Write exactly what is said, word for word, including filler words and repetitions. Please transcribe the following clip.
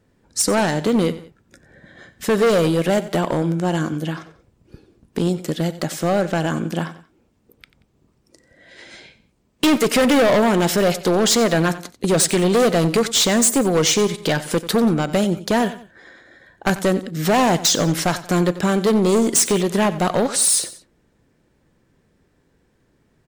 Så är det nu. För vi är ju rädda om varandra. Vi är inte rädda för varandra. Inte kunde jag ana för ett år sedan att jag skulle leda en gudstjänst i vår kyrka för tomma bänkar. Att en världsomfattande pandemi skulle drabba oss.